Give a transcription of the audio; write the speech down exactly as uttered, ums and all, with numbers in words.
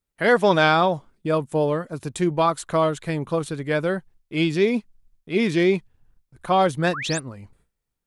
"Careful now," yelled Fuller as the two boxcars came closer together. "Easy, easy." The cars met gently.